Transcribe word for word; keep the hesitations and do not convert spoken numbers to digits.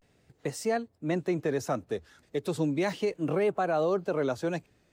especialmente interesante. Esto es un viaje reparador de relaciones